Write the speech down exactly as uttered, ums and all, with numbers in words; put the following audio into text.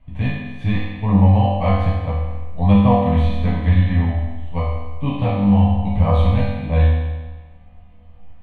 C'est pour le moment pas acceptable. On attend que le système Galileo soit totalement opérationnel. Là,